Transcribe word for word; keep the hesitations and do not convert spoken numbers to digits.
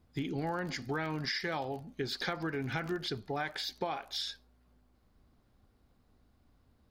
The orange-brown shell is covered in hundreds of black spots.